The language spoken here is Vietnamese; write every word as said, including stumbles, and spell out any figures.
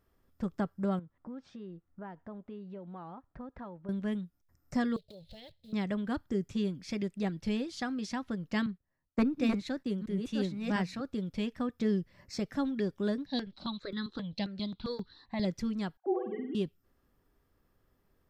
thuộc tập đoàn Gucci và công ty dầu mỏ, thố thầu vân vân. Theo luật của Pháp, nhà đóng góp từ thiện sẽ được giảm thuế sáu mươi sáu phần trăm. Tính trên số tiền từ thiện và số tiền thuế khấu trừ sẽ không được lớn hơn không phẩy năm phần trăm doanh thu hay là thu nhập của doanh nghiệp.